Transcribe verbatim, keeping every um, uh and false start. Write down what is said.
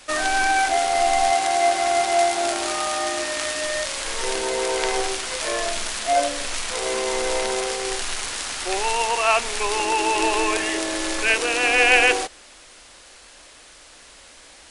noi